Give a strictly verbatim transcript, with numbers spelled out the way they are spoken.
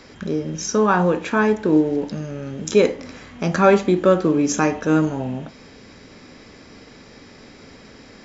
yes so I would try to um get encourage people to recycle more